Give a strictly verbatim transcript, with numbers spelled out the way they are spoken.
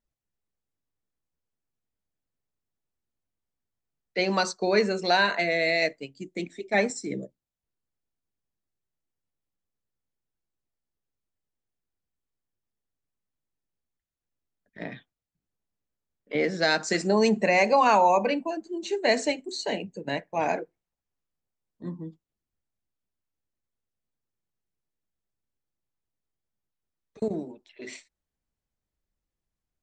Tem umas coisas lá, é, tem que, tem que ficar em cima. É, exato. Vocês não entregam a obra enquanto não tiver cem por cento, né? Claro. Uhum. Putz.